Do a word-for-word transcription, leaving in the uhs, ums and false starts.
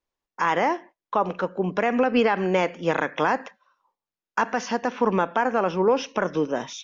Ara, com que comprem l'aviram net i arreglat, ha passat a formar part de les olors perdudes.